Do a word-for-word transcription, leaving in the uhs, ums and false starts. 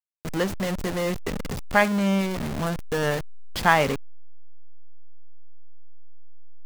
listening to this and is pregnant and wants to try it again.